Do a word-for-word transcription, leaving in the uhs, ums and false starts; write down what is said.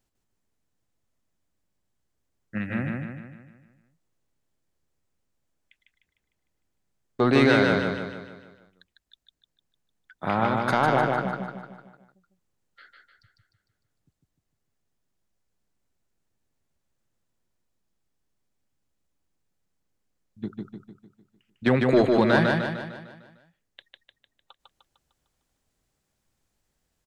Uhum. Tô ligado. Ah, caraca. De um corpo, né?